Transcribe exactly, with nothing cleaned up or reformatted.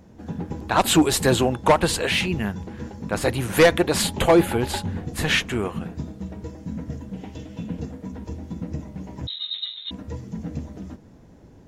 Dazu ist der Sohn Gottes erschienen, dass er die Werke des Teufels zerstöre.